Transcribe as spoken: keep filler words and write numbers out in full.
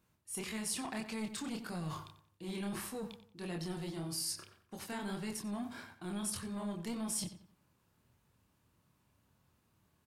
Ces créations accueillent tous les corps, et il en faut de la bienveillance pour faire d'un vêtement un instrument d'émancipation.